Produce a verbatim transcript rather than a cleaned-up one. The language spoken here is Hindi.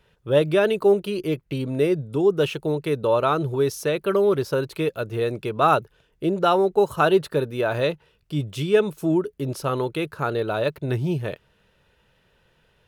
वैज्ञानिकों की एक टीम ने, दो दशकों के दौरान हुए सैकड़ों रिसर्च के अध्ययन के बाद, इन दावों को ख़ारिज कर दिया है, कि जीएम फ़ूड इंसानों के खाने लायक नहीं है.